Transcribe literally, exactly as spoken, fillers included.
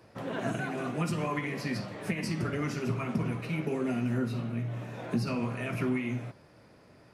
You know, once in a while we get these fancy producers that want to put a keyboard on there or something. And so after we